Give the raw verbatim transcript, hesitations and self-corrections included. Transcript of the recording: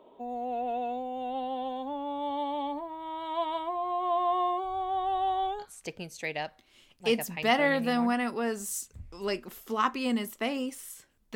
Sticking straight up. Like it's better than when it was like floppy in his face.